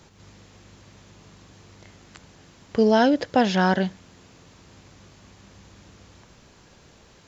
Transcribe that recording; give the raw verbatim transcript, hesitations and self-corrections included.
пылают пожары